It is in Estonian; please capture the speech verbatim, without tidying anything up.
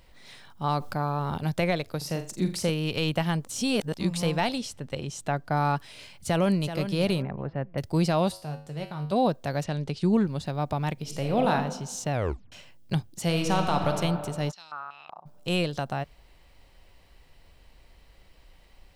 Aga noh, tegelikult see, et üks ei, ei tähenda siia, üks mm-hmm. ei välista teist, aga seal on seal ikkagi on erinevus, et, et kui sa ostad vegan toot, aga seal näiteks julmuse vaba märgist ei ole, siis noh, see ei sada protsenti sa ei saa eeldada, et